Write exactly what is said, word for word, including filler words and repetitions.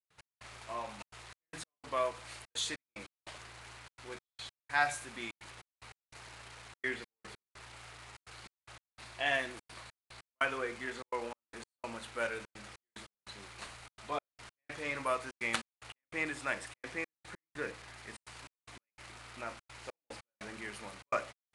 Um, we're going to talk about a shitty game, which has to be Gears of War two. And, by the way, Gears of War one is so much better than Gears of War two. But, campaign about this game, campaign is nice. Campaign is pretty good. It's not so much better than Gears one. But,